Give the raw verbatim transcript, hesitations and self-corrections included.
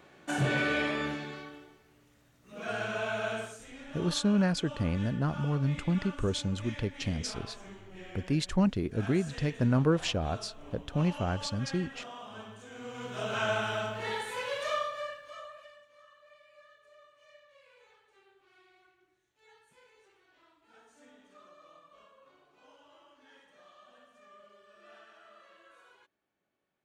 It was soon ascertained that not more than twenty persons would take chances, but these twenty agreed to take the number of shots at twenty-five cents each.